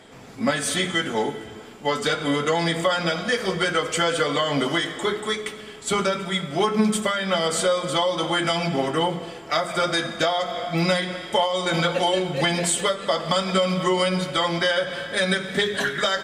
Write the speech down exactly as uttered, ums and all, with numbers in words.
My secret hope was that we would only find a little bit of treasure along the way, quick, quick, so that we wouldn't find ourselves all the way down Bodo after the dark nightfall in the old wind-swept abandoned ruins down there in the pitch black